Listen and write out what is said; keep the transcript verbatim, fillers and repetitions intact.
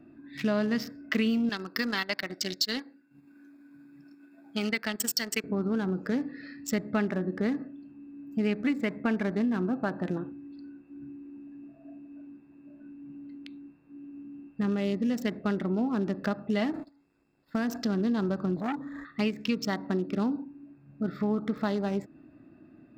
Flawless cream நமக்கு மேலே கிடச்சிருச்சு. எந்த கன்சிஸ்டன்சி போதும் நமக்கு செட் பண்ணுறதுக்கு. இது எப்படி செட் பண்ணுறதுன்னு நம்ம பார்த்துடலாம். நம்ம எதில் செட் பண்ணுறோமோ அந்த கப்பில் ஃபர்ஸ்ட் வந்து நம்ம கொஞ்சம் ஐஸ் க்யூப்ஸ் ஆட் பண்ணிக்கிறோம். ஒரு ஃபோர் டு ஃபைவ் ஐஸ்